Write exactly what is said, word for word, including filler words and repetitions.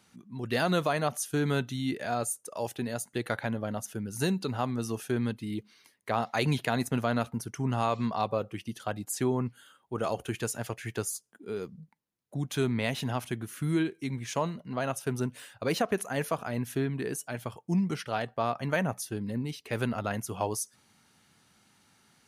moderne Weihnachtsfilme, die erst auf den ersten Blick gar keine Weihnachtsfilme sind. Dann haben wir so Filme, die gar eigentlich gar nichts mit Weihnachten zu tun haben, aber durch die Tradition oder auch durch das einfach durch das äh, gute, märchenhafte Gefühl irgendwie schon ein Weihnachtsfilm sind. Aber ich habe jetzt einfach einen Film, der ist einfach unbestreitbar ein Weihnachtsfilm, nämlich Kevin allein zu Haus.